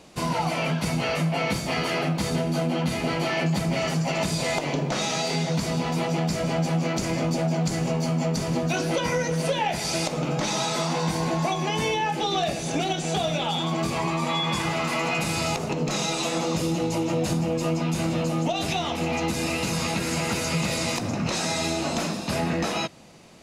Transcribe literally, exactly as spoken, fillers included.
The third six from Minneapolis, Minnesota. Welcome.